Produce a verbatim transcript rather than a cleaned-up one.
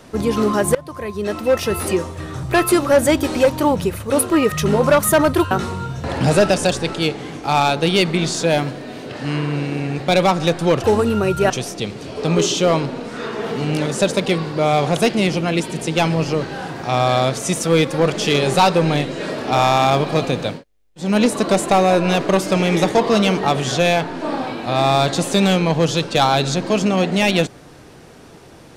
Молодіжну газету «Країна творчості». Працює в газеті п'ять років. Розповів, чому обрав саме друк. Газета все ж таки а, дає більше м, переваг для творчості. Тому що м, все ж таки в газетній журналістиці я можу а, всі свої творчі задуми а, воплотити. Журналістика стала не просто моїм захопленням, а вже а, частиною мого життя. Адже кожного дня я